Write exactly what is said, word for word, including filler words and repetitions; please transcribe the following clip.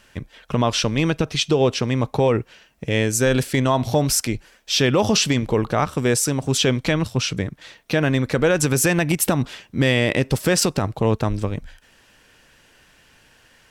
כלומר, שומעים את התשדורות, שומעים הכל. זה לפי נועם חומסקי, שלא חושבים כל כך, ו-עשרים אחוז שהם כן חושבים. כן, אני מקבל את זה, וזה נגיד סתם תופס אותם, כל אותם דברים.